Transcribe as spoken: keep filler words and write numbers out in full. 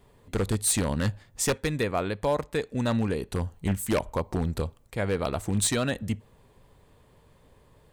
protezione si appendeva alle porte un amuleto, il fiocco appunto, che aveva la funzione di